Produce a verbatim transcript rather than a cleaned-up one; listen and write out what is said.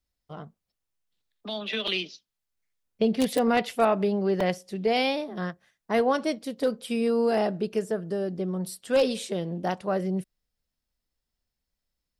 Bonjour, Lise. Thank you so much for being with us today. Uh, I wanted to talk to you uh, because of the demonstration that was in